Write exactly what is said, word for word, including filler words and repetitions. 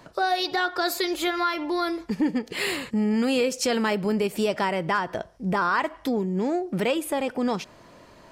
Păi, dacă sunt cel mai bun? Nu ești cel mai bun de fiecare dată, dar tu nu vrei să recunoști.